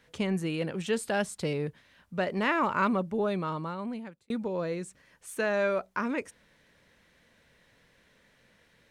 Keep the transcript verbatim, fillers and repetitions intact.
Kenzie, and it was just us two. But now I'm a boy mom. I only have two boys, so I'm excited.